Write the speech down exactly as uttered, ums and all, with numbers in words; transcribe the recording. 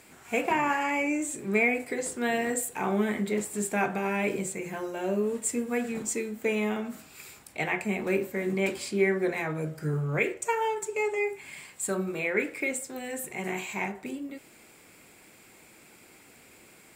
Hey guys, Merry Christmas. I want just to stop by and say hello to my YouTube fam. And I can't wait for next year. We're going to have a great time together. So Merry Christmas and a Happy New Year.